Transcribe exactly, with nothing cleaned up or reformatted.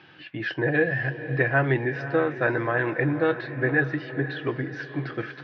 Wie schnell der Herr Minister seine Meinung ändert, wenn er sich mit Lobbyisten trifft.